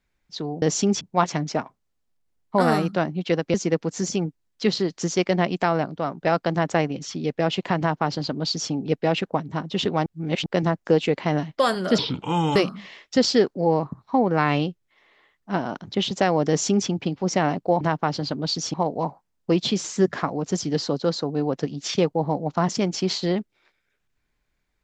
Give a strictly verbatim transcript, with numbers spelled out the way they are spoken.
足的心情挖墙脚。后来一嗯段就觉得自己的不自信，就是直接跟他一刀两断，不要跟他再联系，也不要去看他发生什么事情，也不要去管他，就是完全跟他隔绝开来。断了。这是对，嗯这是我后来呃，就是在我的心情平复下来过后，他发生什么事情后，我回去思考我自己的所作所为，我的一切过后，我发现其实